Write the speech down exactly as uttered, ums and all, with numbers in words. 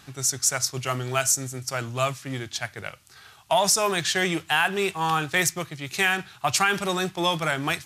the Successful Drumming Lessons, and so I'd love for you to check it out. Also, make sure you add me on Facebook if you can. I'll try and put a link below, but I might